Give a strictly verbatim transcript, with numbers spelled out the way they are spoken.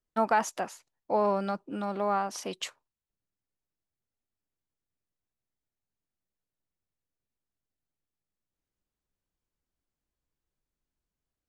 no gastas o no, no lo has hecho.